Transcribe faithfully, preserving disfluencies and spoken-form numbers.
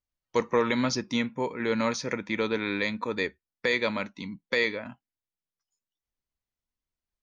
Por problemas de tiempo, Leonor se retiró del elenco de "¡Pega Martín, pega!